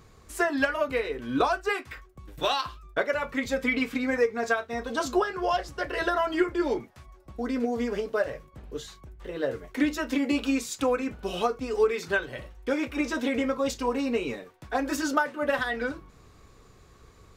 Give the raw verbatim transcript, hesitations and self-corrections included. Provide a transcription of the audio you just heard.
से लड़ोगे। लॉजिक, वाह। अगर आप क्रीचर थ्री डी फ्री में देखना चाहते हैं तो just go and watch the trailer on YouTube. पूरी मूवी वहीं पर है उस ट्रेलर में। क्रीचर थ्री डी की स्टोरी बहुत ही ओरिजिनल है क्योंकि क्रीचर थ्री डी में कोई स्टोरी ही नहीं है। And this is my Twitter handle